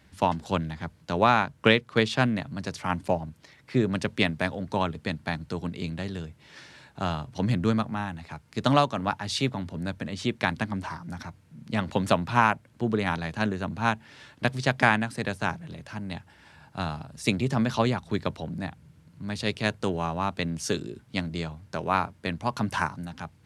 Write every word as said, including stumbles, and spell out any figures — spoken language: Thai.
transform คนนะครับแต่ว่า great question เนี่ยมันจะ transform คือมันจะเปลี่ยนแปลงองค์กรหรือเปลี่ยนแปลงตัวคนเองได้เลยผมเห็นด้วยมากๆนะครับคือต้องเล่าก่อนว่าอาชีพของผมเนี่ยเป็นอาชีพการตั้งคำถามนะครับอย่างผมสัมภาษณ์ผู้บริหารหลายท่านหรือสัมภาษณ์นักวิชาการนักเศรษฐศาสตร์หลายท่านเนี่ยสิ่งที่ทำให้เขาอยากคุยกับผมเนี่ยไม่ใช่แค่ตัวว่าเป็นสื่ออย่างเดียวแต่ว่าเป็นเพราะคำถามนะครับ